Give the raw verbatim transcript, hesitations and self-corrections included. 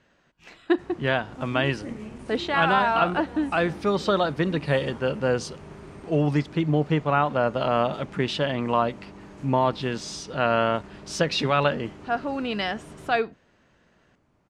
Yeah, amazing. So shout and I, out. I'm, I feel so like vindicated that there's all these pe more people out there that are appreciating like Marge's uh, sexuality. Her horniness. So